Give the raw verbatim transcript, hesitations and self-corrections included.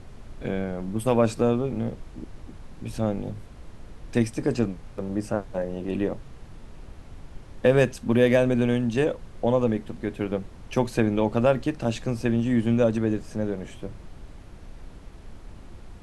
Ee, bu savaşlarda ne? Bir saniye. Teksti kaçırdım. Bir saniye geliyor. Evet, buraya gelmeden önce ona da mektup götürdüm. Çok sevindi o kadar ki taşkın sevinci yüzünde acı belirtisine dönüştü.